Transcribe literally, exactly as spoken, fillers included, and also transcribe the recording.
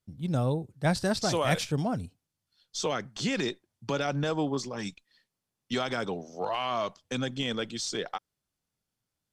you know, that's that's like so extra I, money. So I get it, but I never was like, yo, I gotta go rob. And again, like you said, I,